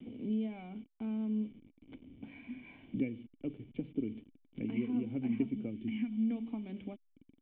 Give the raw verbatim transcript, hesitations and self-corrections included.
Yeah. Um. Guys, okay, just through it. Uh, you're, have, you're having I difficulty. Have, I have no comment whatsoever.